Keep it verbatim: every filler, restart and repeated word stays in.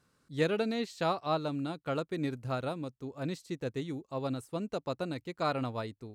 ಎರಡನೇ ಷಾ ಆಲಂನ ಕಳಪೆ ನಿರ್ಧಾರ ಮತ್ತು ಅನಿಶ್ಚಿತತೆಯು ಅವನ ಸ್ವಂತ ಪತನಕ್ಕೆ ಕಾರಣವಾಯಿತು.